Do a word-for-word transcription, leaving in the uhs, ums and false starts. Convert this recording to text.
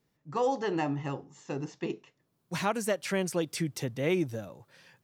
gold in them hills, so to speak. How does that translate to today, though?